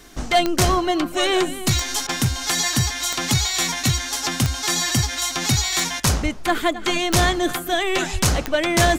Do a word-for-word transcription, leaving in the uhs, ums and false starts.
دنقوم نفز بالتحدي ما نخسر، أكبر راس